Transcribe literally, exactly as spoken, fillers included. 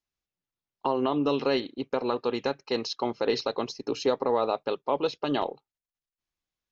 Al nom del rei i per l'autoritat que ens confereix la constitució aprovada pel poble espanyol.